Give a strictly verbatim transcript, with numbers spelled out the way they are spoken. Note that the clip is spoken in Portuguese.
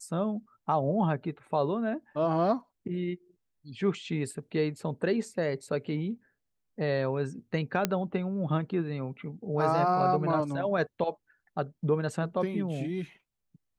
são a honra que tu falou, né? Aham. E justiça, porque aí são três sets, só que aí é, o ex- tem, cada um tem um rankingzinho. Tipo, um exemplo, a Ah, mano, dominação é top, a dominação é top um. entendi.